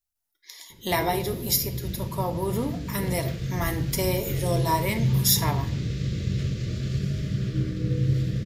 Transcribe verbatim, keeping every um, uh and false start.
Labairu institutuko buru Ander Manterolaren osaba.